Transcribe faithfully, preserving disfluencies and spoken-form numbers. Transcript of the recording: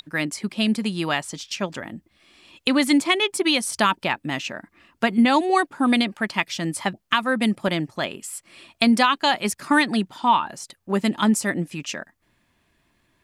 immigrants who came to the U S as children. It was intended to be a stopgap measure, but no more permanent protections have ever been put in place, and DACA is currently paused with an uncertain future.